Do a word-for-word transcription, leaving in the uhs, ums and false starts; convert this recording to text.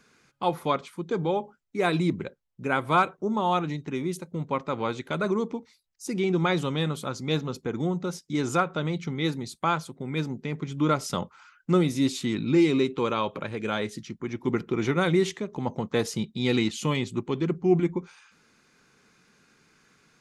ao Forte Futebol e à Libra, gravar uma hora de entrevista com o porta-voz de cada grupo, seguindo mais ou menos as mesmas perguntas e exatamente o mesmo espaço com o mesmo tempo de duração. Não existe lei eleitoral para regrar esse tipo de cobertura jornalística, como acontece em eleições do poder público.